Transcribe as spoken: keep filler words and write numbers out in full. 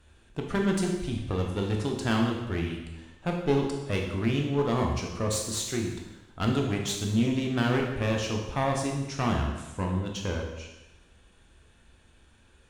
The primitive people of the little town of Brieg have built a greenwood arch across the street, under which the newly married pair shall pass in triumph from the church.